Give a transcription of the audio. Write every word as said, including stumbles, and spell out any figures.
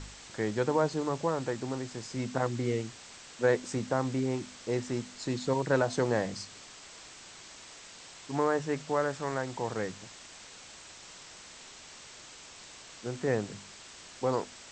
Que yo te voy a decir una cuanta y tú me dices si también, re- si también, eh, si, si son relación a eso. Tú me vas a decir cuáles son las incorrectas. ¿No entiendes? Bueno,